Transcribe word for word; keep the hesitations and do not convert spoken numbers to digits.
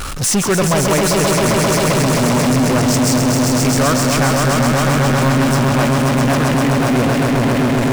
The secret of my wife's history is a dark chapter of my life.